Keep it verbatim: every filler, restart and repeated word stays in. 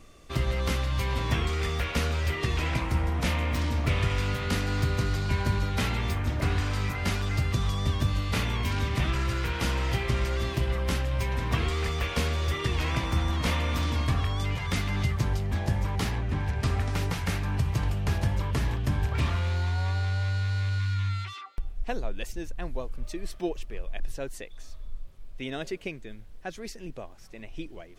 Hello listeners and welcome to Sportspiel episode six. The United Kingdom has recently basked in a heatwave